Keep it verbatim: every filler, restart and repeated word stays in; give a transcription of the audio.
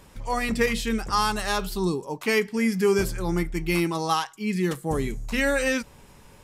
orientation on Absolute. Okay, please do this. It'll make the game a lot easier for you. Here is